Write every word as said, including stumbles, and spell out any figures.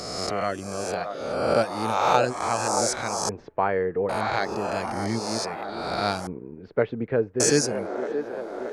I already know that. But, you know, how, how has this kind of inspired or impacted like music? Um, especially because this isn't